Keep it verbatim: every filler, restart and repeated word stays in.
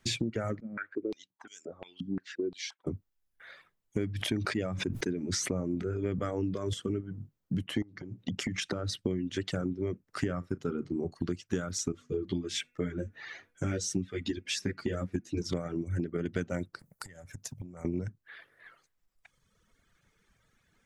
Şimdi geldi arkadan itti beni. Havuzun içine düştüm. Ve bütün kıyafetlerim ıslandı. Ve ben ondan sonra bir, bütün gün iki üç ders boyunca kendime kıyafet aradım. Okuldaki diğer sınıfları dolaşıp böyle her sınıfa girip işte kıyafetiniz var mı? Hani böyle beden kıyafeti bilmem ne.